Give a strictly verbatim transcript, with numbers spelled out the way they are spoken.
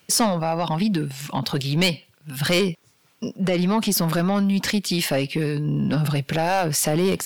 on va avoir envie de, entre guillemets, vrais, d'aliments qui sont vraiment nutritifs, avec un vrai plat salé, et